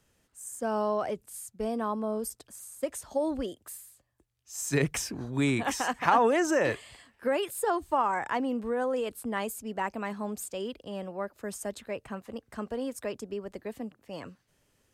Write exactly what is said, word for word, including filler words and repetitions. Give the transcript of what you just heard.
So it's been almost six whole weeks. Six weeks. How is it? Great so far. I mean, really, it's nice to be back in my home state and work for such a great company. company. It's great to be with the Griffin fam.